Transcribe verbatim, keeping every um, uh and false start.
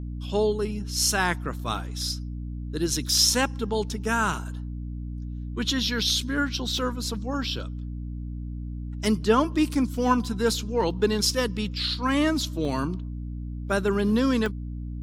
holy sacrifice that is acceptable to God, which is your spiritual service of worship. And don't be conformed to this world, but instead be transformed by the renewing of